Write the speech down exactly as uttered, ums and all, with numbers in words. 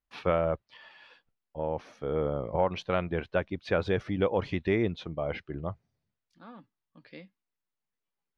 äh, auf äh, Hornstrand, da gibt es ja sehr viele Orchideen zum Beispiel. Ne? Ah, okay.